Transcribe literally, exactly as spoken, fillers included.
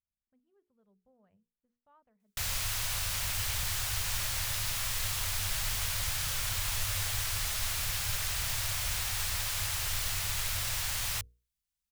When he was a little boy, his father had...